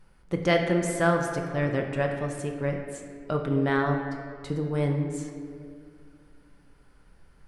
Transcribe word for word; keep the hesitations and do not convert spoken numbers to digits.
The dead themselves declare their dreadful secrets, open-mouthed, to the winds.